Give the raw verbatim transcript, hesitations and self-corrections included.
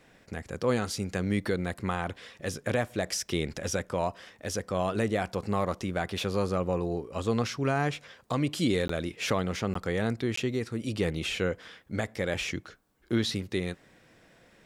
Tehát olyan szinten működnek már ez reflexként ezek a, ezek a legyártott narratívák és az azzal való azonosulás, ami kiérleli sajnos annak a jelentőségét, hogy igenis megkeressük őszintén